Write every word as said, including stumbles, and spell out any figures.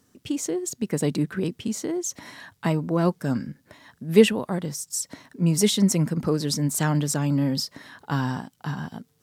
pieces, because I do create pieces. I welcome visual artists, musicians and composers and sound designers, uh, uh,